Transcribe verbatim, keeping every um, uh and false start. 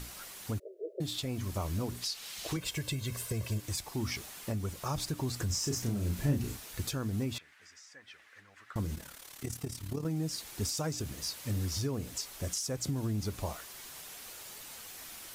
When conditions change without notice, quick strategic thinking is crucial, and with obstacles consistently impending, determination is essential in overcoming them. It's this willingness, decisiveness, and resilience that sets Marines apart.